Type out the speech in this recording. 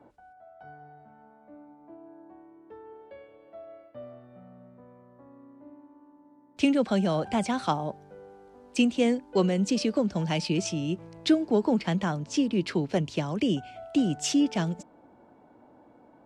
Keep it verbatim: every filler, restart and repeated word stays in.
听众朋友，大家好，今天我们继续共同来学习《中国共产党纪律处分条例》第七章。